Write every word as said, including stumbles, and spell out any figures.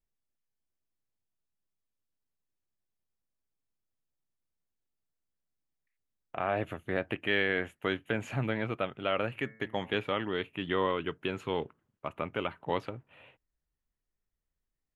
Ay, pues fíjate que estoy pensando en eso también. La verdad es que te confieso algo, es que yo, yo pienso bastante las cosas.